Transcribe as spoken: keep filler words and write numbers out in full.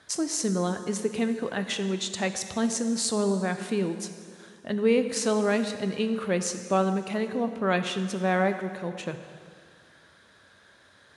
Closely similar is the chemical action which takes place in the soil of our fields, and we accelerate and increase it by the mechanical operations of our agriculture.